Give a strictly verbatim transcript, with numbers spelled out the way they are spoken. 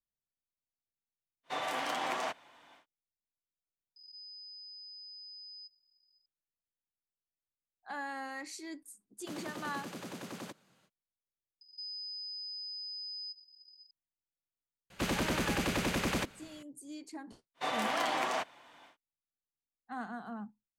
呃，是晋升吗？呃，晋级成品味。嗯嗯嗯。